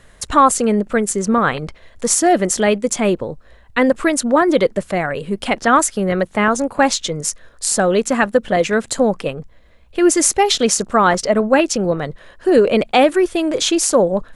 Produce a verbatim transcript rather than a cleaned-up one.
passing in the prince's mind, the servants laid the table, and the prince wondered at the fairy who kept asking them a thousand questions solely to have the pleasure of talking. He was especially surprised at a waiting woman who, in everything that she saw,